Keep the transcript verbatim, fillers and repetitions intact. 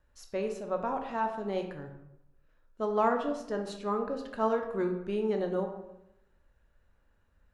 space of about half an acre, the largest and strongest colored group being in an open